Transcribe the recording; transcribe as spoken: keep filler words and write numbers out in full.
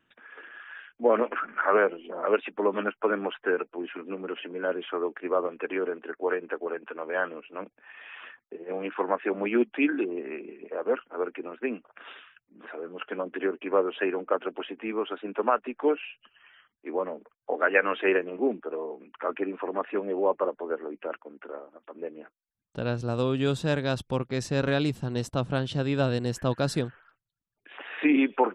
Bueno, a ver, a ver se si polo menos podemos ter pois os números similares ao do cribado anterior entre cuarenta e cuarenta e nove anos, non? É unha información moi útil e a ver, a ver que nos din. Sabemos que no anterior cribado saíron catro positivos asintomáticos e, bueno, o galla non saíra ningún, pero calquer información é boa para poder loitar contra a pandemia. Trasladoulle o Sergas por que se realiza nesta franxa de idade nesta ocasión? Sí, porque